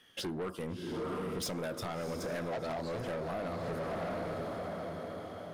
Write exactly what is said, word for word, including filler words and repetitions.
actually working for some of that time. I went to Amarillo, North Carolina.